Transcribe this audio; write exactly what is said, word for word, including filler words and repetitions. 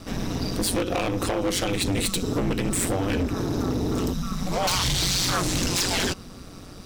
Das wird Abendgrau wahrscheinlich nicht unbedingt freuen.